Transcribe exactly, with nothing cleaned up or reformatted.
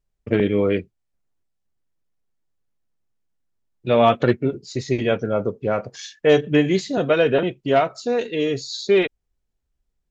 tra di lui. Lo ha tripl- sì, sì, gli altri l'ha doppiato. È bellissima, bella idea, mi piace e se